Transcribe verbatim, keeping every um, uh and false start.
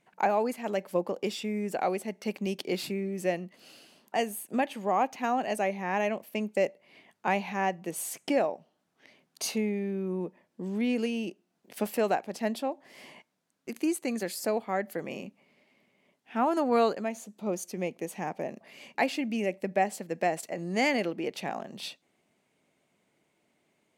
I always had like vocal issues. I always had technique issues. And as much raw talent as I had, I don't think that I had the skill to really fulfill that potential. If these things are so hard for me, how in the world am I supposed to make this happen? I should be like the best of the best, and then it'll be a challenge.